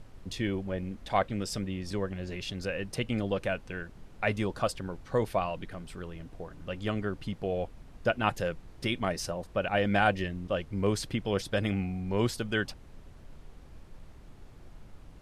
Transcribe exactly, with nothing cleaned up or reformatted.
to when talking with some of these organizations, uh, taking a look at their ideal customer profile becomes really important. Like younger people, that, not to date myself, but I imagine like most people are spending most of their time